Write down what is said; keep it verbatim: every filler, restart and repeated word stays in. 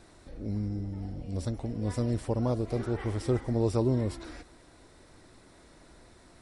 Nos han, nos han informado tanto los profesores como los alumnos